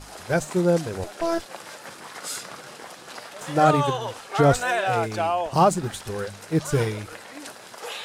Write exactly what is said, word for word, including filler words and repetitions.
The rest of them, they won't. What? It's not even just a positive story. It's a